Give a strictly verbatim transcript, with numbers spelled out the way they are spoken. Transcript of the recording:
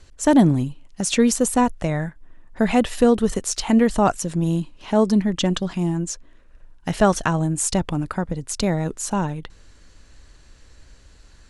Suddenly, as Teresa sat there, her head filled with its tender thoughts of me, held in her gentle hands, I felt Alan's step on the carpeted stair outside.